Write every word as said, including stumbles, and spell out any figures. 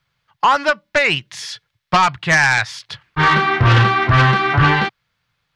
on the Bates Bobcast.